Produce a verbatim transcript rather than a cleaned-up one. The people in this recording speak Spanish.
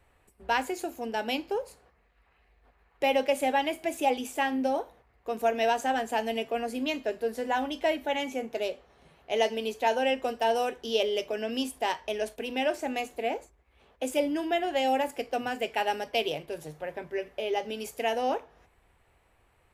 bases o fundamentos, pero que se van especializando conforme vas avanzando en el conocimiento. Entonces, la única diferencia entre el administrador, el contador y el economista en los primeros semestres es el número de horas que tomas de cada materia. Entonces, por ejemplo, el administrador